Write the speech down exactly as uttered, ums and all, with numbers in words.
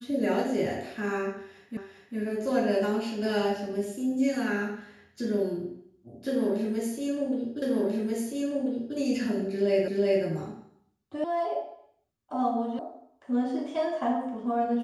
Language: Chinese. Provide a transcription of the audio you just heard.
去了解他，就是作者当时的什么心境啊，这种这种什么心路这种什么心路历程之类的之类的吗？对，呃，我觉得可能是天才和普通人的